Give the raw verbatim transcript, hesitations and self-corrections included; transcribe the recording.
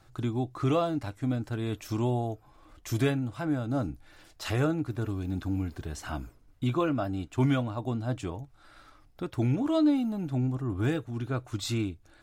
그리고 그러한 다큐멘터리의 주로 주된 화면은 자연 그대로 있는 동물들의 삶. 이걸 많이 조명하곤 하죠. 또 동물원에 있는 동물을 왜 우리가 굳이